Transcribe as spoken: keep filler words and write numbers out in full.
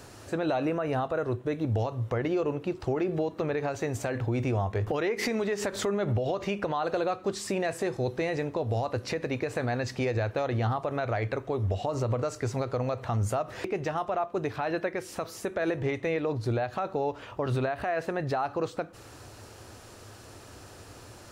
में लालिमा यहाँ पर रुतबे की बहुत बड़ी और उनकी थोड़ी बहुत तो मेरे ख्याल से इंसल्ट हुई थी वहां पे। और एक सीन मुझे इस एपिसोड में बहुत ही कमाल का लगा। कुछ सीन ऐसे होते हैं जिनको बहुत अच्छे तरीके से मैनेज किया जाता है और यहाँ पर मैं राइटर को एक बहुत जबरदस्त किस्म का करूंगा थम्स अप, जहां पर आपको दिखाया जाता है कि सबसे पहले भेजते हैं ये लोग जुलेखा को और जुलेखा ऐसे में जाकर उसका